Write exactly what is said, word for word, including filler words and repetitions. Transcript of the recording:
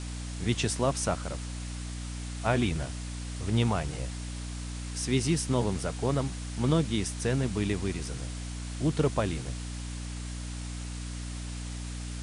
Вячеслав Сахаров. Алина. Внимание! В связи с новым законом многие сцены были вырезаны. Утро Полины.